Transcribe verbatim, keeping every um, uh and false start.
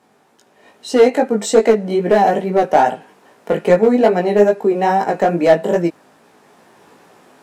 Sé que potser aquest llibre arriba tard, perquè avui la manera de cuinar ha canviat radicalment.